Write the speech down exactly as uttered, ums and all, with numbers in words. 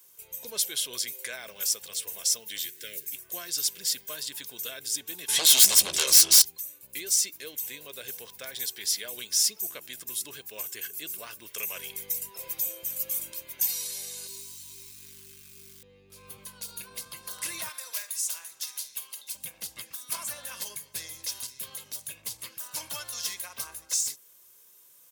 Como as pessoas encaram essa transformação digital e quais as principais dificuldades e benefícios das mudanças? Esse é o tema da reportagem especial em cinco capítulos do repórter Eduardo Tramarim. Criar meu website, fazer minha homepage, com quantos gigabytes?